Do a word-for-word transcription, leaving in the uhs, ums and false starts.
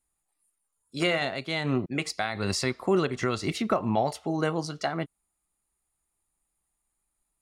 Yeah, again, mixed bag with this. So quarter living drills, if you've got multiple levels of damage,